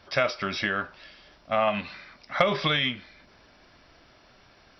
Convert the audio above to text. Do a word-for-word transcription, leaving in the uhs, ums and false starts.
testers here. Um, hopefully